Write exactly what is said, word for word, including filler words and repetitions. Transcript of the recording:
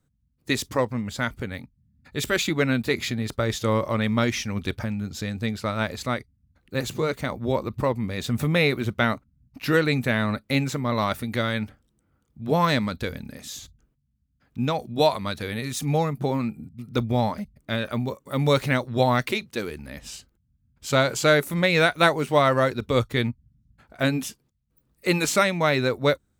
this problem was happening, especially when addiction is based on, on emotional dependency and things like that. It's like, let's work out what the problem is. And for me, it was about drilling down into my life and going, why am I doing this? Not what am I doing. It's more important the why, and, and, and working out why I keep doing this. So so for me, that, that was why I wrote the book. And and in the same way that